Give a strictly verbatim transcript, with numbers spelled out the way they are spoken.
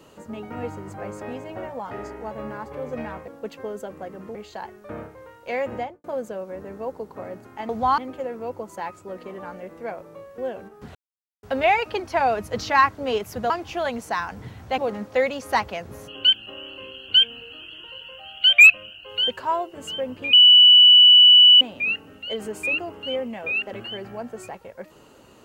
make noises by squeezing their lungs while their nostrils and mouth, which blows up like a balloon, shut. Air then flows over their vocal cords and along into their vocal sacs located on their throat, balloon. American toads attract mates with a long trilling sound that more than thirty seconds. The call of the spring peep name. It is a single clear note that occurs once a second or